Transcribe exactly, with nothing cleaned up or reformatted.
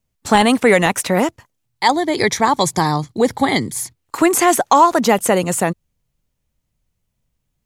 Planning for your next trip? Elevate your travel style with Quince. Quince has all the jet-setting essentials.